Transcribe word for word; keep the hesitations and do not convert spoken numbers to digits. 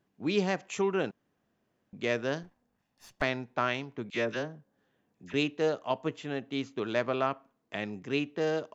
We have children together, spend time together, greater opportunities to level up, and greater